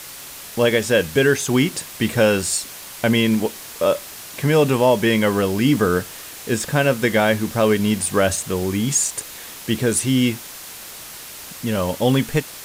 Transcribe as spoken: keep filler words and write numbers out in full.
like I said, bittersweet because, I mean, uh, Camilo Doval being a reliever is kind of the guy who probably needs rest the least because he, you know, only pitched